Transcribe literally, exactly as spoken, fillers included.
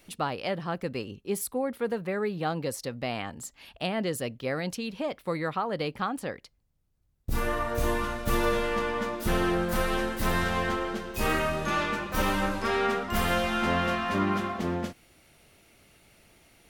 by Ed Huckabee is scored for the very youngest of bands and is a guaranteed hit for your holiday concert.